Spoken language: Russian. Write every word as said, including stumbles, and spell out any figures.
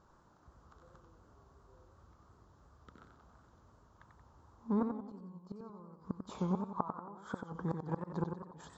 Люди не делают ничего хорошего для других.